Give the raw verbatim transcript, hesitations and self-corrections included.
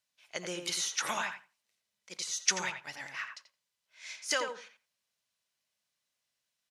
and they destroy. They destroy where they're at. So